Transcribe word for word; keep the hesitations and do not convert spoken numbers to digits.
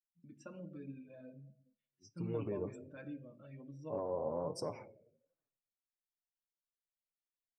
بيتسموا بالسم التنين البيضاء. الأبيض تقريبا، أيوه اه بالظبط. آه، صح.